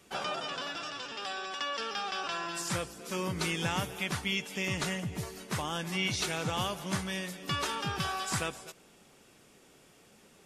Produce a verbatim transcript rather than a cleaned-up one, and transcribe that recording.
सब तो मिला के पीते हैं पानी शराब में, सब